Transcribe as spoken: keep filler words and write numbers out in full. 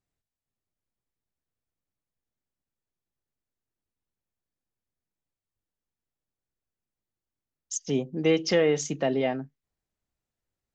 Sí, de hecho es italiano.